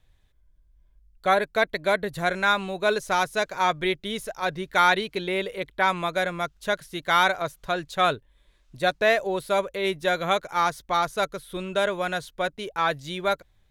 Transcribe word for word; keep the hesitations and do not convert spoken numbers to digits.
करकटगढ़ झरना मुगल शासक आ ब्रिटिश अधिकारीक लेल एकटा मगरमच्छक शिकार स्थल छल, जतय ओसभ एहि जगहक आसपासक सुन्दर वनस्पति आ जीवक